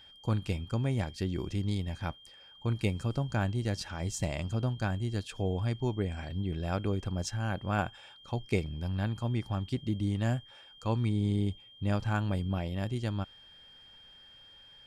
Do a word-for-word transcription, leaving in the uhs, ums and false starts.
คนเก่งก็ไม่อยากจะอยู่ที่นี่นะครับคนเก่งเขาต้องการที่จะฉายแสงเขาต้องการที่จะโชว์ให้ผู้บริหารอยู่แล้วโดยธรรมชาติว่าเขาเก่งดังนั้นเขามีความคิดดีๆนะเขามีแนวทางใหม่ๆนะที่จะมา